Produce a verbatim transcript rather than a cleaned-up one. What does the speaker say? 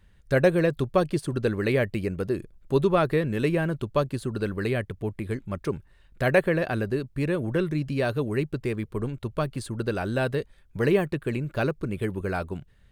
தடகள துப்பாக்கி சுடுதல் விளையாட்டு என்பது பொதுவாக நிலையான துப்பாக்கி சுடுதல் விளையாட்டுப் போட்டிகள் மற்றும் தடகள அல்லது பிற உடல்ரீதியாக உழைப்பு தேவைப்படும் துப்பாக்கி சுடுதல் அல்லாத விளையாட்டுகளின் கலப்பு நிகழ்வுகளாகும்.